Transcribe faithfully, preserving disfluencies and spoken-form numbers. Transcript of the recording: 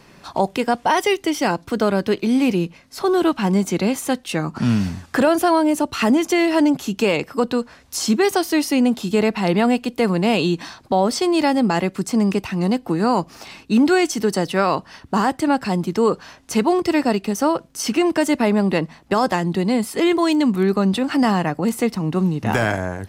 어깨가 빠질 듯이 아프더라도 일일이 손으로 바느질을 했었죠. 음. 그런 상황에서 바느질하는 기계, 그것도 집에서 쓸 수 있는 기계를 발명했기 때문에 이 머신이라는 말을 붙이는 게 당연했고요. 인도의 지도자죠. 마하트마 간디도 재봉틀을 가리켜서 지금까지 발명된 몇 안 되는 쓸모있는 물건 중 하나라고 했을 정도입니다. 네,